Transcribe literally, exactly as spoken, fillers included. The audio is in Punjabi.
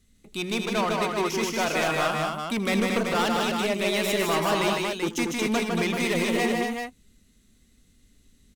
ਯਕੀਨੀ ਬਣਾਉਣ ਦੀ ਕੋਸ਼ਿਸ਼ ਕਰ ਰਿਹਾ ਹਾਂ ਕਿ ਮੈਨੂੰ ਪ੍ਰਦਾਨ ਕੀਤੀਆਂ ਗਈਆਂ ਸੇਵਾਵਾਂ ਲਈ ਉਚਿਤ ਕੀਮਤ ਮਿਲ ਵੀ ਰਹੀ ਹੈ।